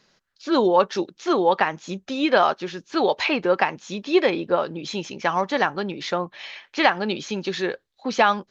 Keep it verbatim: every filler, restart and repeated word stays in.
自我主自我感极低的，就是自我配得感极低的一个女性形象。然后这两个女生，这两个女性就是互相